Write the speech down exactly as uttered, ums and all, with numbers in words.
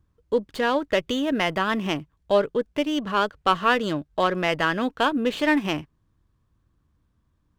उपजाऊ तटीय मैदान हैं और उत्तरी भाग पहाड़ियों और मैदानों का मिश्रण हैं।